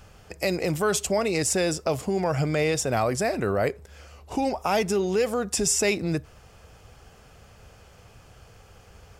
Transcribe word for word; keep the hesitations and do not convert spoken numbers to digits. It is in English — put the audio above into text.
And in verse twenty, it says, of whom are Hymenaeus and Alexander, right? Whom I delivered to Satan.